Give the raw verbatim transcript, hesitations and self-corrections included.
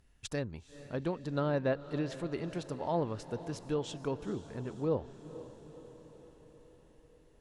Understand me. I don't deny that it is for the interest of all of us that this bill should go through, and it will.